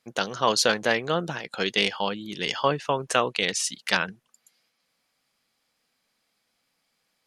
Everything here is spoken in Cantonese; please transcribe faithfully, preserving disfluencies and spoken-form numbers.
等候上帝安排佢哋可以離開方舟嘅時間